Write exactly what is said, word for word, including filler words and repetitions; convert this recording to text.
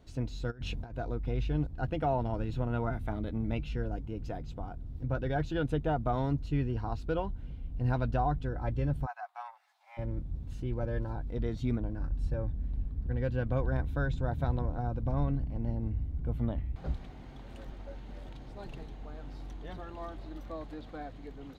search at that location. I think all in all, they just want to know where I found it and make sure like the exact spot. But they're actually going to take that bone to the hospital and have a doctor identify that bone and see whether or not it is human or not. So we're going to go to the boat ramp first where I found the, uh, the bone, and then go from there. It's like taking plans. Yeah. Sergeant Lawrence is going to call dispatch to get them